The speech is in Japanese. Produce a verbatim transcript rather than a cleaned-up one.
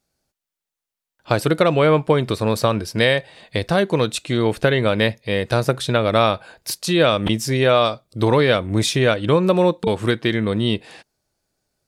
はい。それから、もやもポイントそのさんですね。えー、太古の地球をふたりがね、えー、探索しながら、土や水や泥や虫やいろんなものと触れているのに、